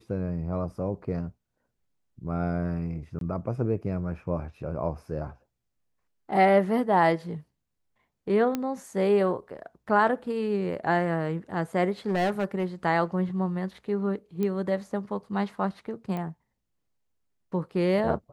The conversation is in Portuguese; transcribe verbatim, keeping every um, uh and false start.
né, em relação ao Ken. Mas não dá pra saber quem é mais forte ao ao certo. É verdade. Eu não sei. Eu, claro que a, a série te leva a acreditar em alguns momentos que o Ryu deve ser um pouco mais forte que o Ken. Porque É,